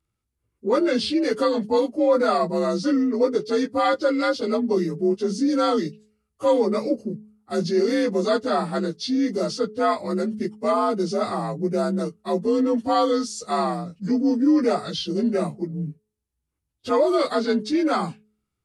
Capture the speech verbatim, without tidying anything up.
Wannan shi ne karon farko da Brazil wadda ta yi fatan lashe lambar yabo ta zinare karo na uku a jere ba za ta halarci gasar ta Olympic ba da za a gudanar a birnin Paris a dubu biyu da ashirin da hudu. Tawagar Argentina